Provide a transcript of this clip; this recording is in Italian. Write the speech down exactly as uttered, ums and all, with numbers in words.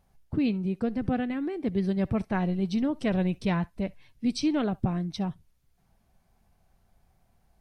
Quindi, contemporaneamente bisogna portare le ginocchia rannicchiate vicino alla pancia.